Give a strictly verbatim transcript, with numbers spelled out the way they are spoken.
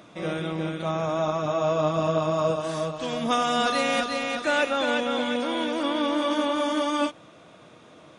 करम का तुम्हारे करम